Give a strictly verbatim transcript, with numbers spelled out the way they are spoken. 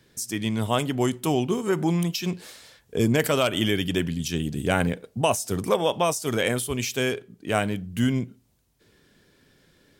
istediğinin hangi boyutta olduğu ve bunun için e, ne kadar ileri gidebileceğiydi. Yani bastırdılar, bastırdı. En son işte yani dün